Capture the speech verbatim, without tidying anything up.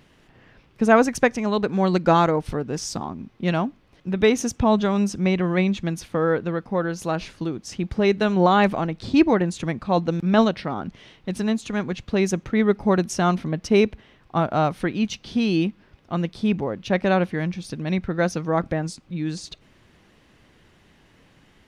Because I was expecting a little bit more legato for this song, you know? The bassist Paul Jones made arrangements for the recorders slash flutes. He played them live on a keyboard instrument called the Mellotron. It's an instrument which plays a pre-recorded sound from a tape uh, uh, for each key on the keyboard. Check it out if you're interested. Many progressive rock bands used